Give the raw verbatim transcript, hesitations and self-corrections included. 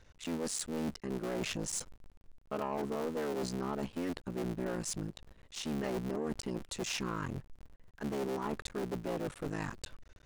She was sweet and gracious, but although there was not a hint of embarrassment, she made no attempt to shine, and they liked her the better for that.